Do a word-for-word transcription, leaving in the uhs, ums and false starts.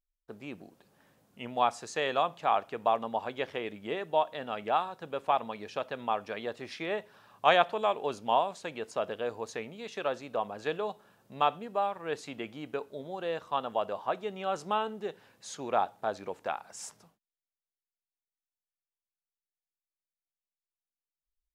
دی بود. این مؤسسه اعلام کرد که برنامه‌های خیریه با عنایت به فرمایشات مرجعیت شیعه آیت الله العظمی سید صادق حسینی شیرازی دام ظله مبنی بر رسیدگی به امور خانواده‌های نیازمند صورت پذیرفته است.